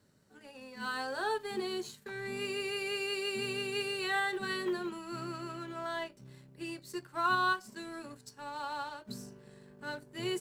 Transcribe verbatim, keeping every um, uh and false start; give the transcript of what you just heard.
I love Innisfree, and when the moonlight peeps across the rooftops of this